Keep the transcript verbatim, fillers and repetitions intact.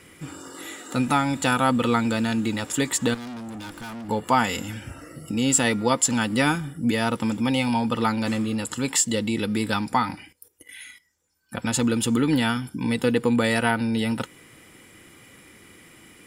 tentang cara berlangganan di Netflix dengan menggunakan GoPay. Ini saya buat sengaja biar teman-teman yang mau berlangganan di Netflix jadi lebih gampang. Karena sebelum-sebelumnya metode pembayaran yang ter